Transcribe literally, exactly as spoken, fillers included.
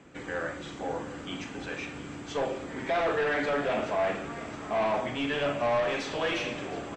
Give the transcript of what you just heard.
variance for each position. So we've got our bearings identified. Uh, we need an uh, installation tool.